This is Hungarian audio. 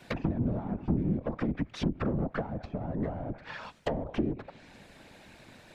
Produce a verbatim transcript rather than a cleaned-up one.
Nem látni a vicc provokáltságát, akit